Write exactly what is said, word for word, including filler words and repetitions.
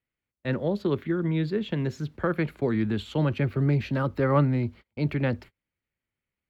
And also, if you're a musician, this is perfect for you. There's so much information out there on the internet